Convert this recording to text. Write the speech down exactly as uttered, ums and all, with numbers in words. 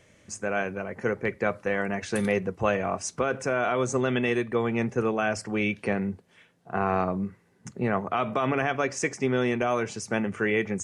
that I that I could have picked up there and actually made the playoffs. But uh, I was eliminated going into the last week, and um, you know I'm, I'm going to have like sixty million dollars to spend in free agency.